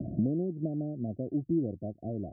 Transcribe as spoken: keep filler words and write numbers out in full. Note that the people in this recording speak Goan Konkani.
मनोज मामा म्हाका उटी व्हरपाक आयला.